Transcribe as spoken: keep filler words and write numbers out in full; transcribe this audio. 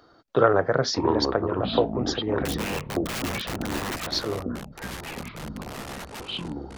Durant la Guerra Civil Espanyola fou conseller regidor de Barcelona.